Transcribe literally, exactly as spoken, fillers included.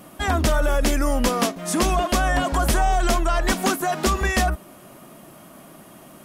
Yangala ninuma. Jua maya kwa selonga nifuse tumie.